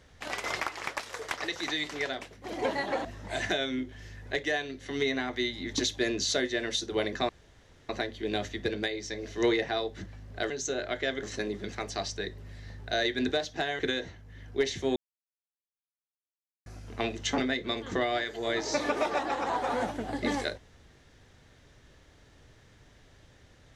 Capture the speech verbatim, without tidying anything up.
And if you do, you can get out. um, again, from me and Abby, you've just been so generous at the wedding. Can't thank you enough. You've been amazing for all your help. Everyone's that I gave everything. You've been fantastic. Uh, you've been the best parent I could have wished for. I'm trying to make Mum cry, otherwise.